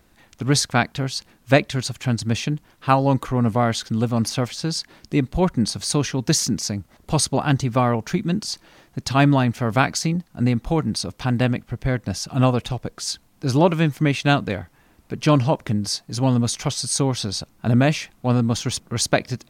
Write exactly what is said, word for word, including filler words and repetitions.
The risk factors, vectors of transmission, how long coronavirus can live on surfaces, the importance of social distancing, possible antiviral treatments, the timeline for a vaccine, and the importance of pandemic preparedness and other topics. There's a lot of information out there, but Johns Hopkins is one of the most trusted sources, and Amesh, one of the most res- respected